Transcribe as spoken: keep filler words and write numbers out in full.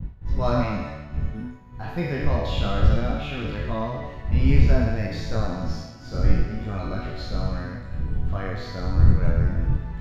Well, I mean, I think they're called shards. I'm not sure what they're called. And you use them to make stones. So you, you draw electric stone or fire stone or whatever.